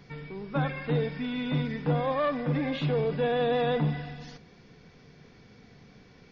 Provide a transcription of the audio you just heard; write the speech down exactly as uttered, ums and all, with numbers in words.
وقت بیداری شده